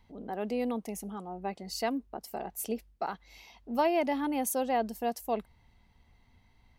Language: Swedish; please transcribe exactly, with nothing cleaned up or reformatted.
Och det är ju någonting som han har verkligen kämpat för att slippa. Vad är det han är så rädd för att folk